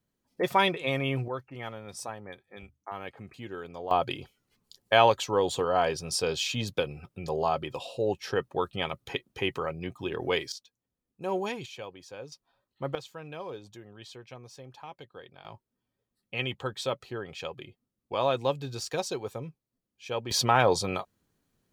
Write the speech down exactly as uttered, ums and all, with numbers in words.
They find Annie working on an assignment in, on a computer in the lobby. Alex rolls her eyes and says she's been in the lobby the whole trip working on a pa- paper on nuclear waste. No way, Shelby says. My best friend Noah is doing research on the same topic right now. Annie perks up hearing Shelby. Well, I'd love to discuss it with him. Shelby smiles and